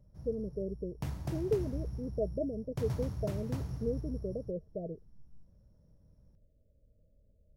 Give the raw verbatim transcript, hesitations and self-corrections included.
చిన్న కోరిక. హిందువులు ఈ పెద్ద మంట చుట్టూ పాలు నీటిని కూడా పోస్తారు.